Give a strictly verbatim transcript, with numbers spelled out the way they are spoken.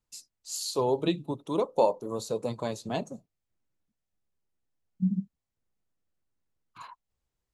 Sobre cultura pop, você tem conhecimento?